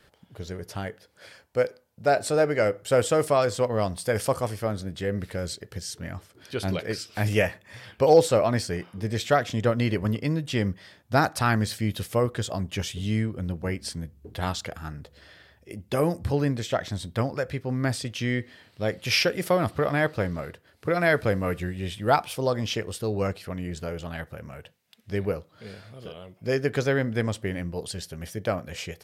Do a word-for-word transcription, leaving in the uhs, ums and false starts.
because they were typed. But that, so there we go. So, so far, this is what we're on. Stay the fuck off your phones in the gym because it pisses me off. Just and it's, and yeah. But also, honestly, the distraction, you don't need it. When you're in the gym, that time is for you to focus on just you and the weights and the task at hand. Don't pull in distractions and don't let people message you. Like, just shut your phone off. Put it on airplane mode. Put it on airplane mode. Your, your, your apps for logging shit will still work if you want to use those on airplane mode. They will. Yeah, I don't know. They, because they're in, they must be an inbuilt system. If they don't, they're shit.